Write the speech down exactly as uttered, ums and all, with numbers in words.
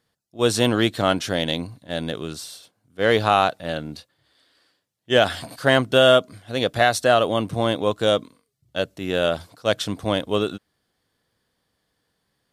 was in recon training, and it was very hot, and yeah, cramped up. I think I passed out at one point, woke up at the uh, collection point. Well, the,